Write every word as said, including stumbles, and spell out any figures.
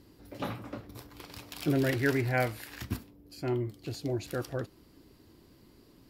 And then right here we have some just more spare parts.